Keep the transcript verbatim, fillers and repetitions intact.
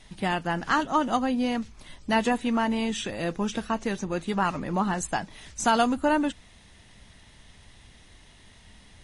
کردن. الان آقای نجفی منش پشت خط ارتباطی برنامه ما هستن. سلام میکنم به